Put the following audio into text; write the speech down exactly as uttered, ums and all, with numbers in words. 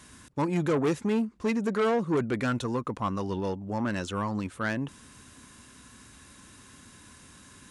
"Won't you go with me?" pleaded the girl, who had begun to look upon the little old woman as her only friend.